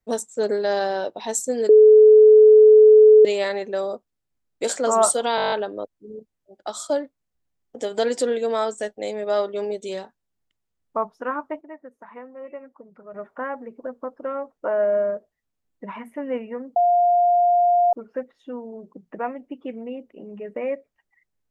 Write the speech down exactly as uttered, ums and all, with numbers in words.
بس ال باحس إن يعني اللي هو بيخلص اه بسرعة لما تكوني متأخر، هتفضلي طول اليوم عاوزة تنامي بقى واليوم يضيع. فبصراحة فكرة الصحيان بدري أنا كنت جربتها قبل كده فترة، ف بحس ان اليوم متوصفش، وكنت بعمل فيه كمية انجازات